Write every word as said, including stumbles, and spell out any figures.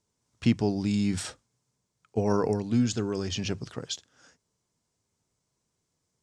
people leave or or lose their relationship with Christ.